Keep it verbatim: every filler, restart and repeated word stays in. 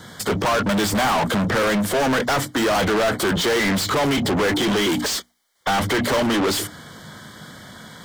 Department is now comparing former F B I Director James Comey to WikiLeaks. After Comey was